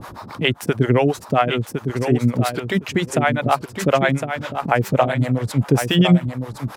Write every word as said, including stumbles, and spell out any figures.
jetzt der Grossteil sind aus der Deutschschweiz einundachtzig Vereine, ein Verein haben wir aus dem Tessin,